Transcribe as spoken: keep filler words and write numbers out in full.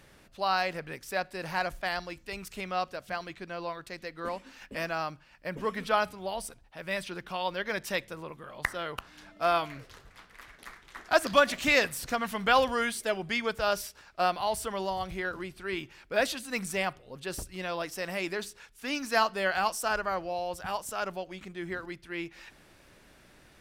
applied, had been accepted, had a family. Things came up. That family could no longer take that girl. And um, and Brooke and Jonathan Lawson have answered the call, and they're going to take the little girl. So um, that's a bunch of kids coming from Belarus that will be with us um, all summer long here at Re three. But that's just an example of just, you know, like saying, hey, there's things out there outside of our walls, outside of what we can do here at Re three.